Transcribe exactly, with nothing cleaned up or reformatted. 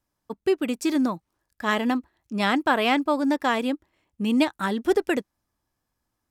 പൊപ്പിപ്പിടിച്ചിരുന്നോ, കാരണം ഞാൻ പറയാൻ പോകുന്ന കാര്യം നിന്നെ അത്ഭുതപ്പെടുത്തും.